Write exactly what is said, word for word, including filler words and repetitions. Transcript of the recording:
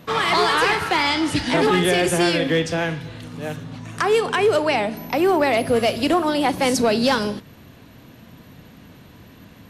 All our fans. Everyone's here to see you. Having a great time. Yeah. Are you are you aware? Are you aware, Echo, that you don't only have fans who are young?